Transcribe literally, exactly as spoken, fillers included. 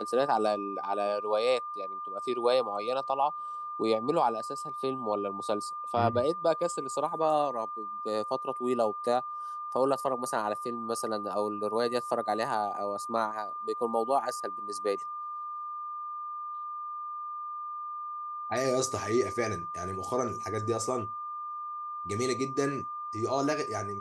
مسلسلات على على روايات، يعني بتبقى في روايه معينه طالعه ويعملوا على اساسها الفيلم ولا المسلسل. فبقيت بقى كسل الصراحه بقى اقرا بفتره طويله وبتاع، فاقول اتفرج مثلا على فيلم مثلا او الروايه دي اتفرج عليها او اسمعها، بيكون الموضوع اسهل بالنسبه لي. حقيقة يا اسطى، حقيقه فعلا. يعني مؤخرا الحاجات دي اصلا جميله جدا. هي اه لغ... يعني